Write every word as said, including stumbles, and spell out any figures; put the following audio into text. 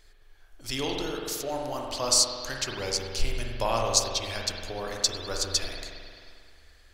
The older Form one Plus printer resin came in bottles that you had to pour into the resin tank.